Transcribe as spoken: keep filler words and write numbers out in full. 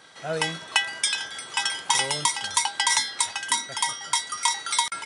Tá bem. Pronto.